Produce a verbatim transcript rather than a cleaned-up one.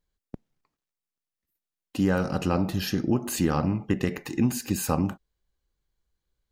Der Atlantische Ozean bedeckt insgesamt